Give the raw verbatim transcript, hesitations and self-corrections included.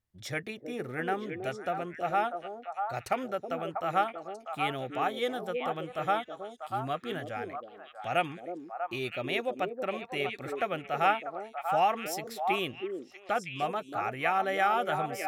झटिति ऋणं दत्तवन्तः कथं दत्तवन्तः केनोपायेन दत्तवन्तः किमपि न जाने परम् एकमेव पत्रं ते पृष्टवन्तः फार्म् सिक्स्टीन् तद् मम कार्यालयादहं